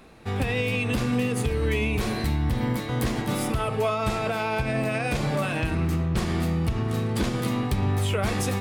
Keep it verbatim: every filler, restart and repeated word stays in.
Pain and misery, it's not what I had planned. Tried to